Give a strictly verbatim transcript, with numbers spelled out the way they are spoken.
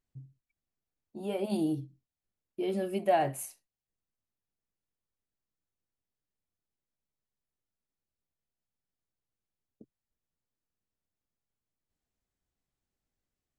E aí? E as novidades?